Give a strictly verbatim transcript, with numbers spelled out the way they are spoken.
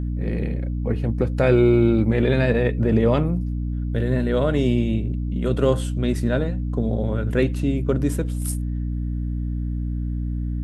Eh, por ejemplo, está el melena de, de león, melena de león y, y otros medicinales como el reishi cordyceps.